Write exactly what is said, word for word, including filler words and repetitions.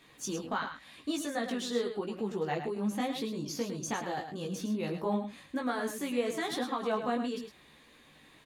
计划，意思呢就是鼓励雇主来雇佣三十岁以下的年轻员工。那么四月三十号就要关闭